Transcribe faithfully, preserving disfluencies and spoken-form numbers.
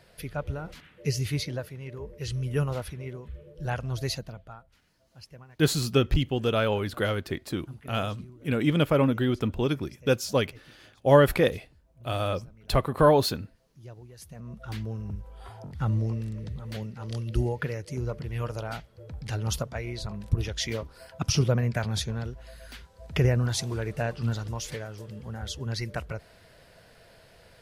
Ficable, és difícil definir-ho, és millor no definir-ho, l'art no es deixa atrapar. This is the people that I always gravitate to. Um, you know, even if I don't agree with them politically, that's like R F K, uh, Tucker Carlson. I avui estem amb un, amb, un, amb, un, amb un duo creatiu de primer ordre del nostre país, amb projecció absolutament internacional, creant unes singularitats, unes atmosferes, un, unes, unes interpretacions.